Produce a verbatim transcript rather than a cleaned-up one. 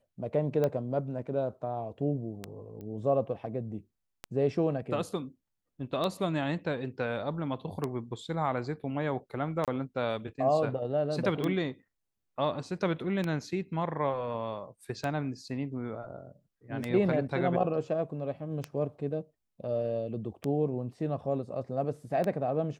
مكان كده كان مبنى كده بتاع طوب و- وزلط والحاجات دي، زي شونة انت كده. اصلا انت اصلا يعني انت انت قبل ما تخرج بتبص لها على زيت وميه والكلام ده، ولا انت اه بتنسى؟ ده لا لا بس ده انت بتقول كل. لي اه بس انت بتقول لي انا نسيت مره في سنه من السنين، ويبقى- يعني نسينا وخالتها نسينا مرة جابت. شقة كنا رايحين مشوار كده آه للدكتور، ونسينا خالص اصلا. لا بس ساعتها كانت العربية مش